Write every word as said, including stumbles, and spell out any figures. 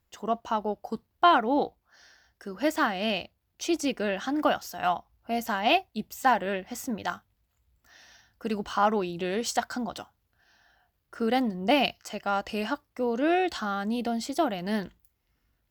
졸업하고 곧바로 그 회사에 취직을 한 거였어요. 회사에 입사를 했습니다. 그리고 바로 일을 시작한 거죠. 그랬는데 제가 대학교를 다니던 시절에는